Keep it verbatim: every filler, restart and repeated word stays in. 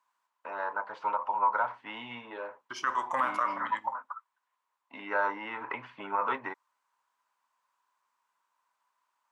é, na questão da pornografia. Você chegou a comentar e, comigo. E aí, enfim, uma doideira.